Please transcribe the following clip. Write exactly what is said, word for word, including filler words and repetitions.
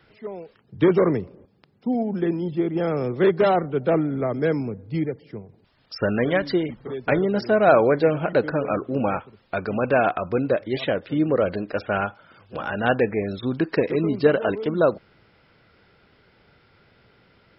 Désormais, tous les Nigérians regardent dans la même direction. Sannan ya ce an yi nasara wajen haɗa kan al'umma a game da abin da ya shafi muradun ƙasa, ma'ana daga yanzu dukkan 'yan Nijar alƙibla